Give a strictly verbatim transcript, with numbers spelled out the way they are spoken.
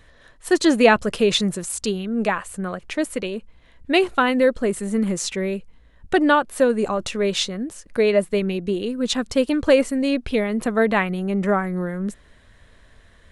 such as the applications of steam, gas, and electricity, may find their places in history, but not so the alterations, great as they may be, which have taken place in the appearance of our dining and drawing rooms.